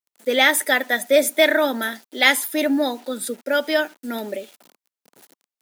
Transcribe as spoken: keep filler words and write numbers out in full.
de las cartas desde Roma las firmó con su propio nombre.